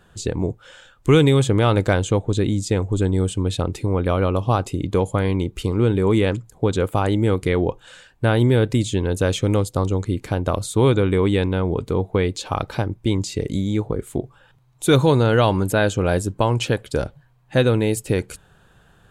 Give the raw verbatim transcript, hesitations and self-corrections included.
节目。不论你有什么样的感受或者意见，或者你有什么想听我聊聊的话题，都欢迎你评论留言或者发 email 给我。那 email 的地址呢，在 show notes 当中可以看到，所有的留言呢我都会查看并且一一回复。最后呢，让我们再来一首来自 Bone Check 的 Hedonistic。